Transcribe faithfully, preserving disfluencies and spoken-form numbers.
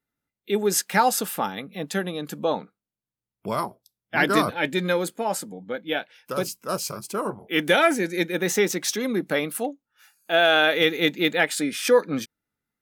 It was calcifying and turning into bone. Wow. I didn't, I didn't know it was possible, but yeah. That's, but that sounds terrible. It does. It, it, they say it's extremely painful. Uh, it, it, it actually shortens